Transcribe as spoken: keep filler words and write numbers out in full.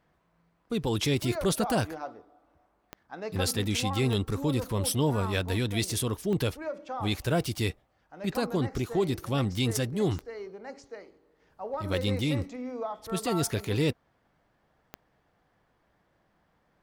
Вы получаете их просто так. И на следующий день он приходит к вам снова и отдает двести сорок фунтов. Вы их тратите. И так он приходит к вам день за днем. И в один день, спустя несколько лет,